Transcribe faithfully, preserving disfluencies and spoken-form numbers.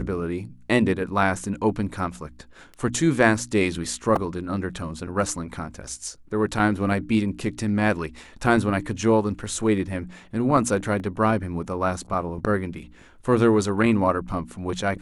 ability ended at last in open conflict. For two vast days we struggled in undertones and wrestling contests. There were times when I beat and kicked him madly, times when I cajoled and persuaded him, and once I tried to bribe him with the last bottle of Burgundy, for there was a rainwater pump from which I